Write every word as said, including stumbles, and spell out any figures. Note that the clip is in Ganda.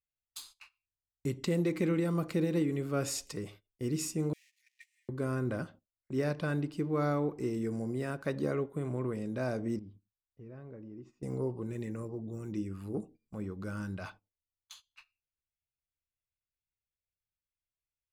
Ettendekero lya Makerere University erisinga mu Uganda lyatandikibwawo eyo mu myaka gya lukumi mu lwenda abiri era nga lye lisinga obunene n'obugundiivu mu Uganda.